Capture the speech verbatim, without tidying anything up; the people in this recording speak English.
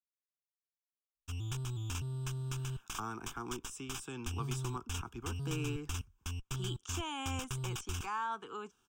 And I can't wait to see you soon. Love you so much. Happy birthday. Peaches, it's your gal, the O G.